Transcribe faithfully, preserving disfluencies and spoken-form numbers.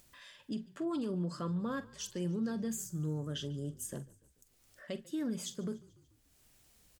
И понял Мухаммад, что ему надо снова жениться. Хотелось, чтобы